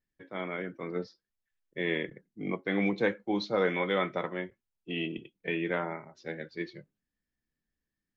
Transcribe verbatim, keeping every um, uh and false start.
estaba nadie, entonces eh, no tengo mucha excusa de no levantarme y, e ir a hacer ejercicio.